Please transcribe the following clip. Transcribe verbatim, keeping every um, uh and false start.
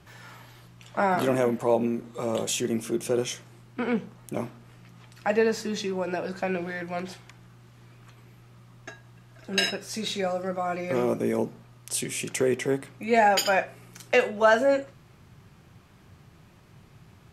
Um, you don't have a problem uh, shooting food fetish? Mm-mm. No? I did a sushi one that was kind of weird once. And they put sushi all over my body. And oh, the old sushi tray trick? Yeah, but it wasn't